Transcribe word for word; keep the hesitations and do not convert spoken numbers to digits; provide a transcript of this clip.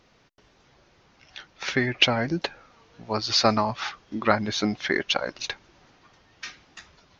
Fairchild was the son of Grandison Fairchild.